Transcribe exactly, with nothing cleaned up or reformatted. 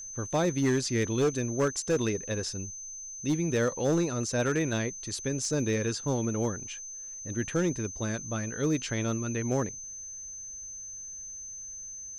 For five years, he had lived and worked steadily at Edison, leaving there only on Saturday night to spend Sunday at his home in Orange, and returning to the plant by an early train on Monday morning.